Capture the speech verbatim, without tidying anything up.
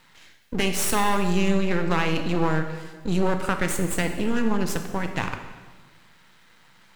They saw you, your light, your, your purpose, and said, you know, I want to support that.